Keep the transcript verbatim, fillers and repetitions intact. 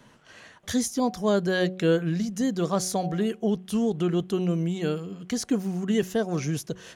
Christian Troadec, euh, l'idée de rassembler autour de l'autonomie, euh, qu'est-ce que vous vouliez faire au juste?